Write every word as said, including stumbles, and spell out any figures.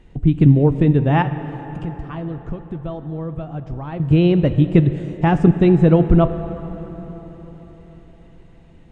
He can morph into that. Can Tyler Cook develop more of a, a drive game that he could have some things that open up